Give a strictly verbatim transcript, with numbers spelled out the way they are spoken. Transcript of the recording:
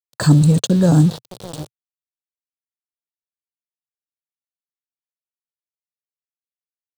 come here to learn.